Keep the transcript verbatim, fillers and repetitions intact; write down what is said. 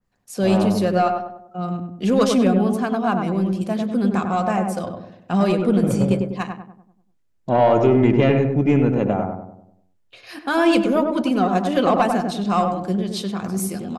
所以就觉得，嗯，如果是员工餐的话没问题，但是不能打包带走，然后也不能自己点菜。哦，就是每天固定的菜单儿。啊，也不是说固定的话，就是老板想吃啥，我们跟着吃啥就行了